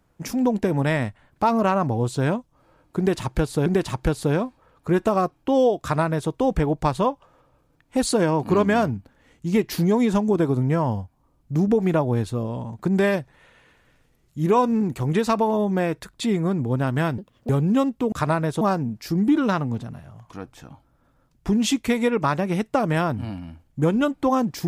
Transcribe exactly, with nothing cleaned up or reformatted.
충동 때문에 빵을 하나 먹었어요. 근데 잡혔어요. 근데 잡혔어요. 그랬다가 또 가난해서 또 배고파서 했어요. 그러면 음. 이게 중형이 선고되거든요. 누범이라고 해서. 근데 이런 경제사범의 특징은 뭐냐면 몇 년 동안 가난해서 한 준비를 하는 거잖아요. 그렇죠. 분식회계를 만약에 했다면 음. 몇 년 동안 주